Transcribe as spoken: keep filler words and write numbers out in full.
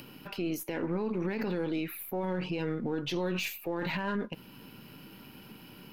jockeys that rode regularly for him were George Fordham